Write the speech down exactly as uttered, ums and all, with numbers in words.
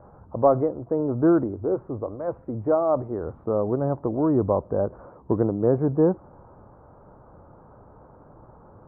about getting things dirty. This is a messy job here, so we're going to have to worry about that. We're going to measure this.